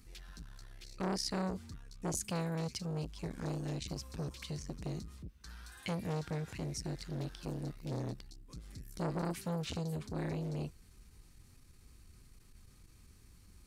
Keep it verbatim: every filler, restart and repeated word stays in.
Also, mascara to make your eyelashes pop just a bit, and eyebrow pencil to make you look mad. The whole function of wearing makeup